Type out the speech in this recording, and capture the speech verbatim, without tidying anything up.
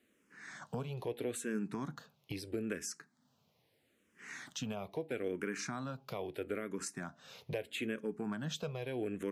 Ori încotro se întorc, izbândesc. Cine acoperă o greșeală, caută dragostea, dar cine o pomenește mereu în